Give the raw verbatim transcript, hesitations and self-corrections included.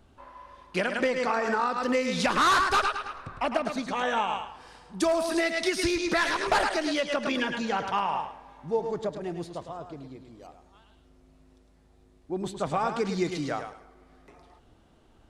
कि रब्बे कायनात ने यहां तक अदब सिखाया जो उसने किसी पैगंबर के लिए कभी ना किया था, वो कुछ अपने मुस्तफा के लिए किया, वो मुस्तफा के लिए किया।